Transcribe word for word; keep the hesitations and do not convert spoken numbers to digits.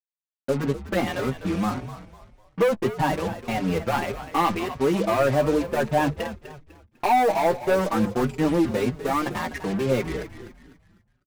over the span of a few months. Both the title and the advice, obviously, are heavily sarcastic. All also, unfortunately, based on actual behavior.